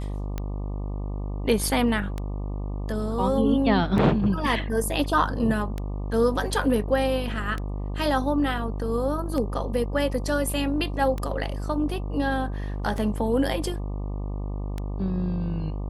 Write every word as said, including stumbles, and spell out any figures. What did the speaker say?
Để xem nào. Tớ Khó nghĩ nhờ. chắc là tớ sẽ chọn ờ, tớ vẫn chọn về quê hả? Hay là hôm nào tớ rủ cậu về quê tớ chơi xem, biết đâu cậu lại không thích ờ, ở thành phố nữa ấy chứ. Ừm,